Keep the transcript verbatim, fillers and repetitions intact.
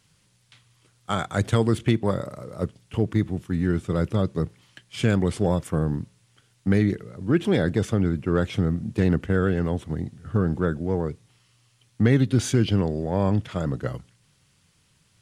I, I tell this people, I, I've told people for years that I thought the Chambliss Law Firm, maybe originally, I guess, under the direction of Dana Perry and ultimately her and Greg Willett, made a decision a long time ago